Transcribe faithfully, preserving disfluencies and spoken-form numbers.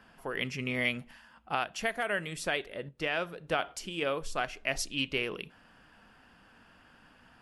for engineering, uh, check out our new site at dev dot to slash se daily.